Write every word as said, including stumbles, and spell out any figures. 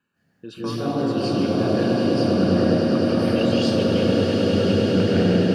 His father was a chief dentist.